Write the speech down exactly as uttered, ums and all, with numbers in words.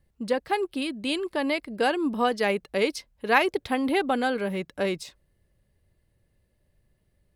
जखन कि दिन कनेक गर्म भऽ जाइत अछि, राति ठण्ढे बनल रहैत अछि।